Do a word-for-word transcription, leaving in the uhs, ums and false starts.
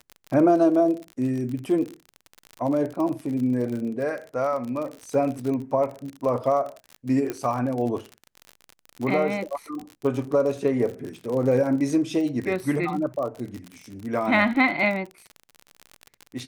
Hemen hemen e, bütün Amerikan filmlerinde, tamam mı, Central Park mutlaka bir sahne olur. Bunlar işte Evet. çocuklara şey yapıyor işte. Orada yani bizim şey gibi, Gösterim. Gülhane Parkı gibi düşün. Gülhane. Evet. İşte